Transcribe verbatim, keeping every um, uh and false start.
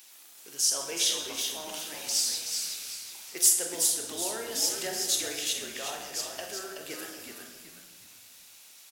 for the salvation of a fallen race. It's the most glorious demonstration God has ever given.